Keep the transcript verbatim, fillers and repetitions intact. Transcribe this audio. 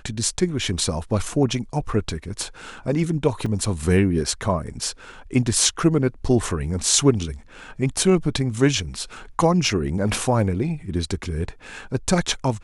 to distinguish himself by forging opera tickets and even documents of various kinds, indiscriminate pilfering and swindling, interpreting visions, conjuring, and finally, it is declared, a touch of